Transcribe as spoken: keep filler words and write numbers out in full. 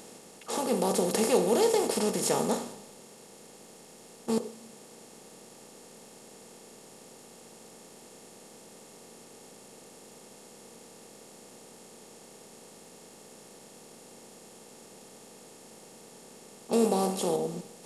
하긴 맞아. 되게 오래된 그룹이지 않아? 응. 어, 맞아.